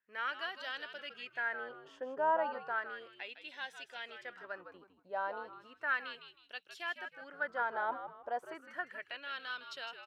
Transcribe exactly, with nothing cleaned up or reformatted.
नागा जानपदगीतानि शृङ्गारयुतानि ऐतिहासिकानि च भवन्ति, यानि गीतानि प्रख्यातपूर्वजानां प्रसिद्धघटनानां च